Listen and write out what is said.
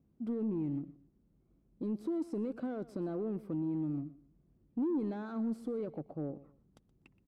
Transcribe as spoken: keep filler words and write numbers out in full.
Duomienu. Ntoos ne carrot na wo mfoni no no. Ni nyina ahosuo yɛ kokoo.